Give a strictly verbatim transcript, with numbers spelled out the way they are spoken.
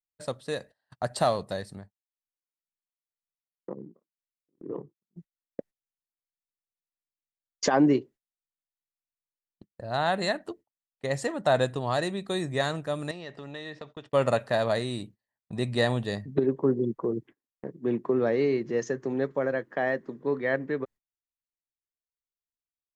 सबसे अच्छा होता है इसमें। नो। चांदी। यार यार तू कैसे बता रहे, तुम्हारी भी कोई ज्ञान कम नहीं है, तुमने ये सब कुछ पढ़ रखा है भाई, दिख गया मुझे। बिल्कुल बिल्कुल। बिल्कुल भाई, जैसे तुमने पढ़ रखा है तुमको ज्ञान पे